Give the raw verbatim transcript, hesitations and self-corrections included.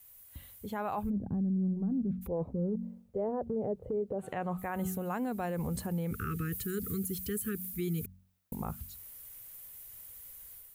Ich habe auch mit einem jungen Mann gesprochen, der hat mir erzählt, dass er noch gar nicht so lange bei dem Unternehmen arbeitet und sich deshalb wenig macht.